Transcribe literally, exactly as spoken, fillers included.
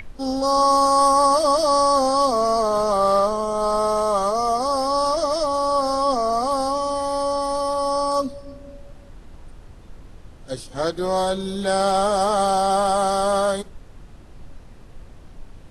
الله أشهد أن لا